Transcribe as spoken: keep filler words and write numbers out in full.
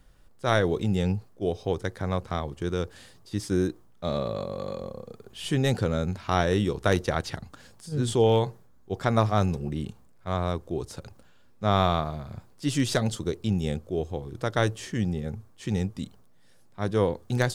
在我一年过后再看到他，我觉得其实呃训练可能还有待加强，只是说我看到他的努力，看到他的过程。那继续相处个一年过后，大概去年去年底，他就应该